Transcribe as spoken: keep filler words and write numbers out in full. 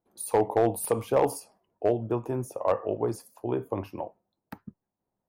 So-called subshells, all built-ins are always fully functional.